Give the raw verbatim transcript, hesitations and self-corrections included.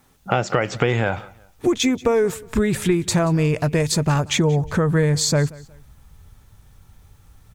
Uh, it's great to be here. Would you both briefly tell me a bit about your careers so far?